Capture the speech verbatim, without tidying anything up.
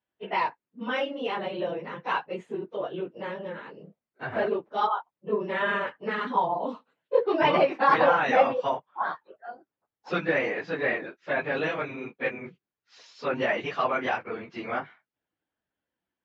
แบบไม่มีอะไรเลยนะ กะไปซื้อตั๋วหลุดหน้างาน อะฮสะ รุปก็ดูหน้า หน้าหอ ไม่ได้เข้า ไม่ได้เหไมร่อ? มีเขา ฝาก เออ ส่วนใหญ่ ส่วนใหญ่แฟน Taylor มันเป็น ส่วนใหญ่ที่เขาแบบอยากดูจริง ๆ เปล่า?